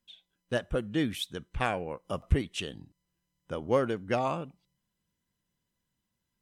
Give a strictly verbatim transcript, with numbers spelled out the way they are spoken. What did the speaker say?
that produce the power of preaching the Word of God